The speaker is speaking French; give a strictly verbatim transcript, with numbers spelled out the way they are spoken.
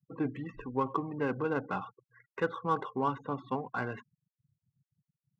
de bis voie Communale Bonaparte, quatre-vingt-trois, cinq cents à La